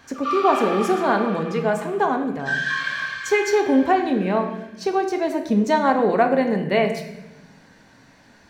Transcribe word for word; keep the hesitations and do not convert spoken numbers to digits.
듣고 끼고 와서 옷에서 나는 먼지가 상당합니다. 칠칠공팔 님이요. 시골집에서 김장하러 오라 그랬는데